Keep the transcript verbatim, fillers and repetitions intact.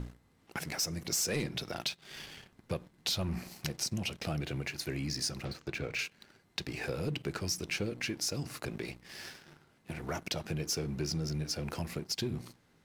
I think has something to say into that. But um, it's not a climate in which it's very easy sometimes for the church to be heard, because the church itself can be, you know, wrapped up in its own business and its own conflicts too.